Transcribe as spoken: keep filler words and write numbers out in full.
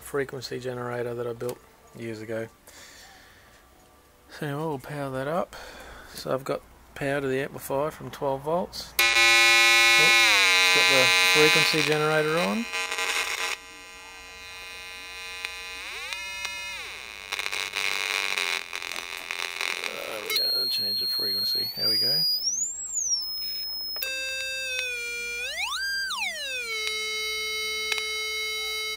frequency generator that I built years ago. So we'll power that up. So I've got power to the amplifier from twelve volts. Oops, got the frequency generator on. There we go, change the frequency. There we go.